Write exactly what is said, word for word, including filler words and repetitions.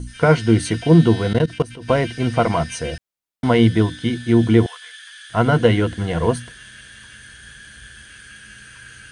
Каждую секунду в инет поступает информация. Мои белки и углеводы. Она дает мне рост,